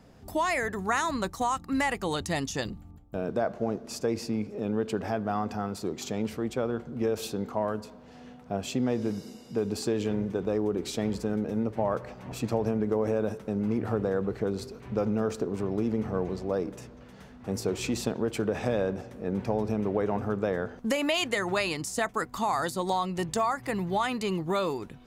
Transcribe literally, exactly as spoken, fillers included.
required round-the-clock medical attention. Uh, at that point, Stacy and Richard had Valentines to exchange for each other, gifts and cards. Uh, she made the, the decision that they would exchange them in the park. She told him to go ahead and meet her there because the nurse that was relieving her was late. And so she sent Richard ahead and told him to wait on her there. They made their way in separate cars along the dark and winding road.